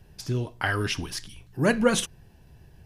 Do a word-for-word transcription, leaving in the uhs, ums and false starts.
Still Irish whiskey. Redbreast